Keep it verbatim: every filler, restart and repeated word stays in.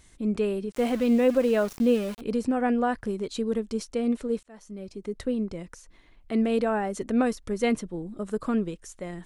Indeed, if there had been nobody else near, it is not unlikely that she would have disdainfully fascinated the 'tween decks, and made eyes at the most presentable of the convicts there.